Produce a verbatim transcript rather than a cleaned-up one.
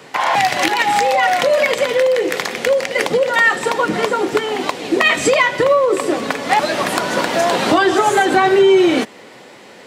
Merci à tous les élus. Toutes les couleurs sont représentées. Merci à tous. Bonjour nos amis.